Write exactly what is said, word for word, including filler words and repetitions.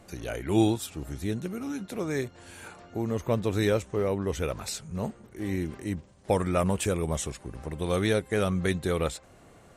Ya hay luz suficiente, pero dentro de unos cuantos días pues aún lo será más, ¿no? Y, y por la noche algo más oscuro, pero todavía quedan veinte horas